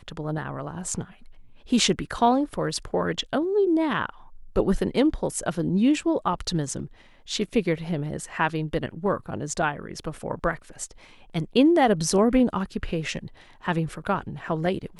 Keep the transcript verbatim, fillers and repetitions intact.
an hour last night. He should be calling for his porridge only now. But with an impulse of unusual optimism, she figured him as having been at work on his diaries before breakfast, and in that absorbing occupation having forgotten how late it